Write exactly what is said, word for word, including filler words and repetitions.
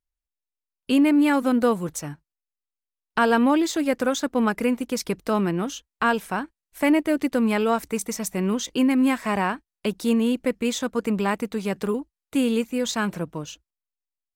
Είναι μια οδοντόβουρτσα. Αλλά μόλις ο γιατρός απομακρύνθηκε σκεπτόμενος, α, φαίνεται ότι το μυαλό αυτής της ασθενούς είναι μια χαρά, εκείνη είπε πίσω από την πλάτη του γιατρού, τι ηλίθιος άνθρωπος.